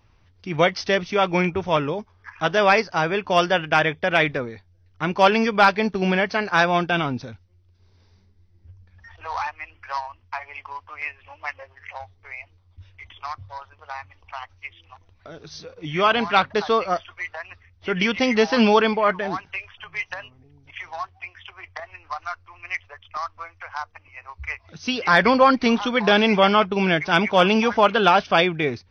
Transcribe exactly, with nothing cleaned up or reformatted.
कि what steps you are going to follow. Otherwise, I will call the director right away. I'm calling you back in two minutes and I want an answer. Hello, I'm in ground. I will go to his room and I will talk to him. It's not possible. I'm in practice now. Uh, so you are in practice, so uh, to be done, so do you think this is more important? If you want things to be done, if you want things to be done in one or two minutes, that's not going to happen here, okay? See, I don't want things to be done in one or two minutes. I'm calling you for the last five days.